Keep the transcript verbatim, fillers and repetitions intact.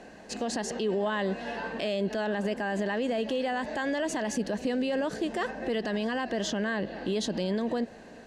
cosas igual en todas las décadas de la vida, hay que ir adaptándolas a la situación biológica, pero también a la personal, y eso teniendo en cuenta